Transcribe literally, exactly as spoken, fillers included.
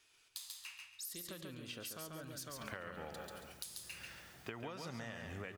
Sita jumlisha saba ni sawa na tatu. There was a man who had